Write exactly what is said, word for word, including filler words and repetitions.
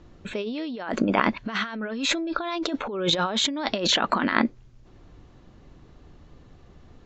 حرفه‌ای رو یاد میدن و همراهیشون میکنن که پروژه هاشون رو اجرا کنن.